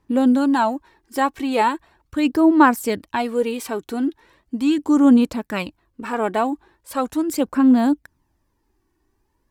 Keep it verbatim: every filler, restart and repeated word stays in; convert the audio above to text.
लन्दनआव, जाफरीआ फैगौ merchant Ivory सावथुन 'दि गुरु'नि थाखाय भारतआव सावथुन सेबखांनो